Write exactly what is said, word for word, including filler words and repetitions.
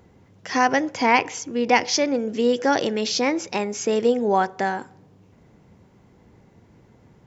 carbon tax, reduction in vehicle emissions and saving water